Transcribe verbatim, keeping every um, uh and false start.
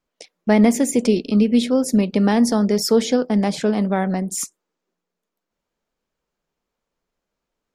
By necessity, individuals made demands on their social and natural environments.